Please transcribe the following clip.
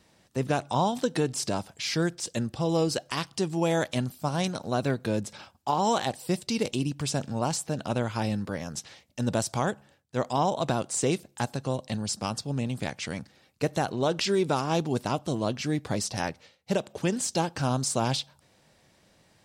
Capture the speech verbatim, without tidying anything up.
They've got all the good stuff, shirts and polos, activewear, and fine leather goods, all at fifty to eighty percent less than other high-end brands. And the best part? They're all about safe, ethical, and responsible manufacturing. Get that luxury vibe without the luxury price tag. Hit up quince.com slash